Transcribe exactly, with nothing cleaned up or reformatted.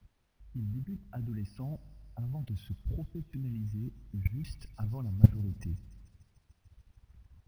Il débute adolescent avant de se professionnaliser juste avant la majorité.